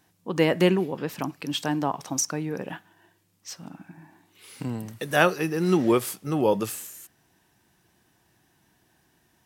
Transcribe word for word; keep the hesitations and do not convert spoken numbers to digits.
Og det, det lover Frankenstein da at han skal gjøre. Så. Mm. Det er jo noe, noe av det